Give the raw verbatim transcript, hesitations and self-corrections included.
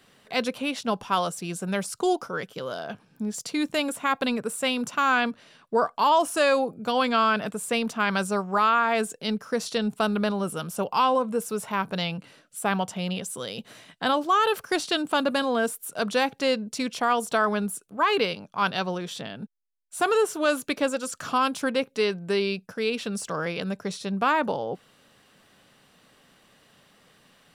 educational policies and their school curricula. These two things happening at the same time were also going on at the same time as a rise in Christian fundamentalism. So all of this was happening simultaneously. And a lot of Christian fundamentalists objected to Charles Darwin's writing on evolution. Some of this was because it just contradicted the creation story in the Christian Bible.